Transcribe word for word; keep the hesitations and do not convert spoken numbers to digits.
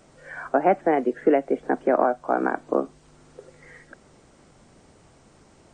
a hetvenedik születésnapja alkalmából.